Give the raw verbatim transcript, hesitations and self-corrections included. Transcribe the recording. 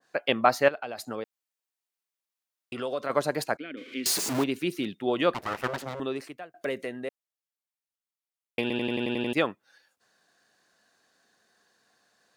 en base a las novedades. Y luego otra cosa que está claro, es muy difícil, tú o yo, que conocemos el mundo digital, pretender en la